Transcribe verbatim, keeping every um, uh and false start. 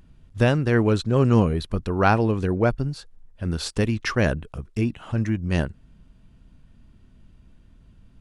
Then there was no noise but the rattle of their weapons and the steady tread of eight hundred men.